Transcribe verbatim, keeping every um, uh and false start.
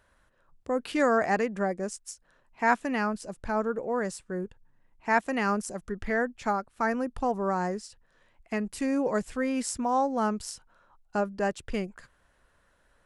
Procure at a druggist's half an ounce of powdered orris root, half an ounce of prepared chalk finely pulverized, and two or three small lumps of Dutch pink.